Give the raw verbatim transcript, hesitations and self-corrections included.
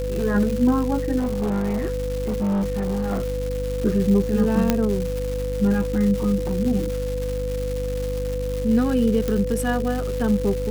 la misma agua que los rodea es muy salada, entonces no se la claro. pueden, no la pueden consumir. No, y de pronto esa agua tampoco